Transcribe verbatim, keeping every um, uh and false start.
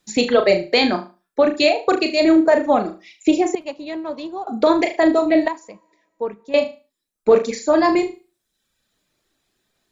ciclopenteno. ¿Por qué? Porque tiene un carbono. Fíjense que aquí yo no digo dónde está el doble enlace. ¿Por qué? Porque solamente